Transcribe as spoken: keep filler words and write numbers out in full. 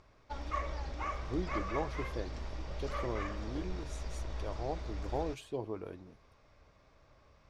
Rue de Blanchefeigne, quatre-vingt-huit mille six cent quarante Granges-sur-Vologne